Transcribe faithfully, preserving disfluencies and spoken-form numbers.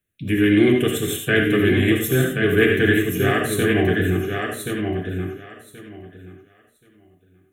Divenuto sospetto a Venezia, dovette rifugiarsi a Modena.